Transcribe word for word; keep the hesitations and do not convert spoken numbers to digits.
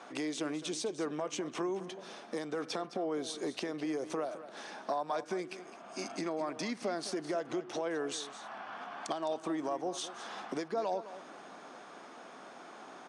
Gazer, and he just said they're much improved, and their tempo is it can be a threat. Um, I think, you know, on defense, they've got good players on all three levels. They've got all